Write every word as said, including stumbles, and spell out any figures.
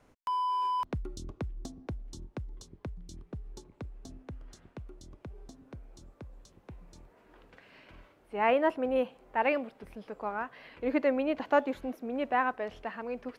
За энэ бол миний дараагийн бүртгүүлэлт байгаа. Ерөнхийдөө миний дотоод ертөнц, миний байгаа байдалтай хамгийн төгс